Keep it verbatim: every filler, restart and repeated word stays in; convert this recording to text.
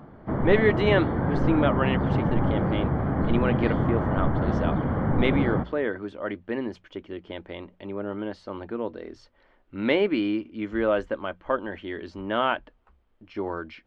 Maybe you're a D M who's thinking about running a particular campaign and you want to get a feel for how it plays out. Maybe you're a player who's already been in this particular campaign and you want to reminisce on the good old days. Maybe you've realized that my partner here is not George